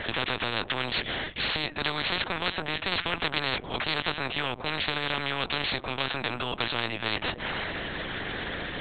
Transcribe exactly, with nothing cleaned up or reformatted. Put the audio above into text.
Da, da, da, da, atunci. Și reușești cumva să distingi foarte bine, ok, ăsta sunt eu acum și ăla eram eu atunci și cumva suntem două persoane diferite.